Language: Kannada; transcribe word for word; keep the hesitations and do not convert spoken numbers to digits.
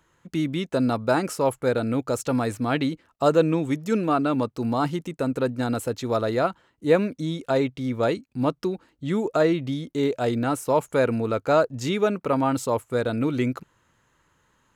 ಐಪಿಬಿ ತನ್ನ ಬ್ಯಾಂಕ್ ಸಾಫ್ಟ್ವೇರ್ ಅನ್ನು ಕಸ್ಟಮೈಸ್ ಮಾಡಿ, ಅದನ್ನು ವಿದ್ಯುನ್ಮಾನ ಮತ್ತು ಮಾಹಿತಿ ತಂತ್ರಜ್ಞಾನ ಸಚಿವಾಲಯ ಎಂಇಐಟಿವೈ ಮತ್ತು ಯುಐಡಿಎಐನ ಸಾಫ್ಟ್ವೇರ್ ಮೂಲಕ ಜೀವನ್ ಪ್ರಮಾಣ್ ಸಾಫ್ಟ್ವೇರ್ ಅನ್ನು ಲಿಂಕ್